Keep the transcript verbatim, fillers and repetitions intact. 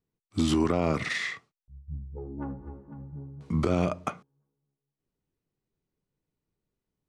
زرار. باء